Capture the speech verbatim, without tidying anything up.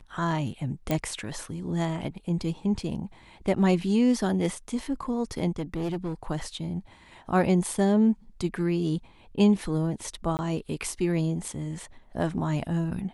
I am dexterously led into hinting that my views on this difficult and debatable question are in some degree influenced by experiences of my own.